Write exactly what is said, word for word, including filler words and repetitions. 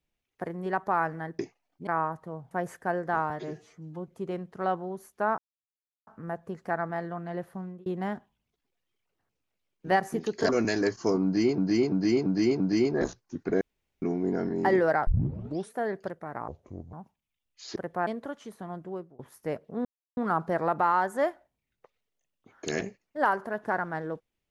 prendi la panna, il prato, fai scaldare, ci butti dentro la busta, metti il caramello nelle fondine, versi il tutto nelle fondine, din, din, din, din, ti prego, illuminami. Allora, busta del preparato, no? Sì. Prepar- dentro ci sono due buste, una per la base, okay. L'altra è il caramello